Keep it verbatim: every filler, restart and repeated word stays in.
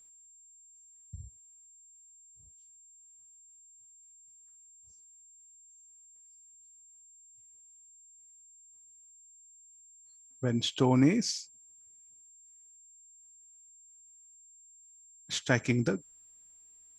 When stone is striking the